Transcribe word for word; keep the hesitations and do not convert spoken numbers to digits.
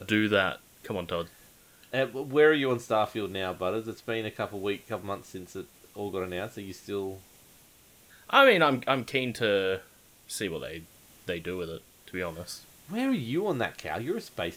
do that. Come on, Todd. Uh, where are you on Starfield now, Butters? It's been a couple of weeks, couple months since it all got announced. Are you still? I mean, I'm I'm keen to see what they they do with it. To be honest. Where are you on that, Cal? You're a space